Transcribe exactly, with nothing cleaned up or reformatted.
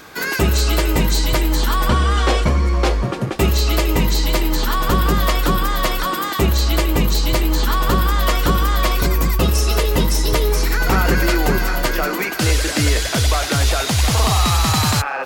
All the viewers shall witness today as Badman shall fall.